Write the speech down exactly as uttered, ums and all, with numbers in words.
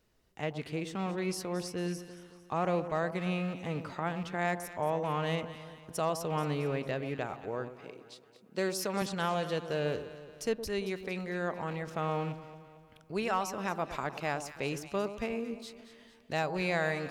educational resources, auto bargaining, and contracts, all on it. It's also on the U A W dot org page. There's so much knowledge at the tips of your finger on your phone. We also have a podcast Facebook page that we are